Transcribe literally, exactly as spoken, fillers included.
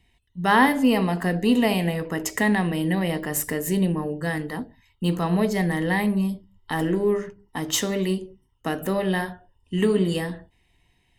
Baadhi ya makabila yanayopatikana maeneo ya kaskazini mwa Uganda ni pamoja na Lanye, Alur, Acholi, Padhola, Lulia,